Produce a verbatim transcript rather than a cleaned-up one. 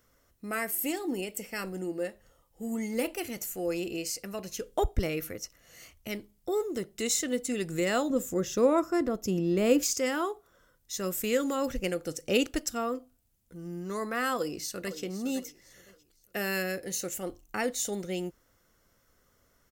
Maar veel meer te gaan benoemen hoe lekker het voor je is en wat het je oplevert. En ondertussen natuurlijk wel ervoor zorgen dat die leefstijl zoveel mogelijk en ook dat eetpatroon normaal is. Zodat je niet uh, een soort van uitzondering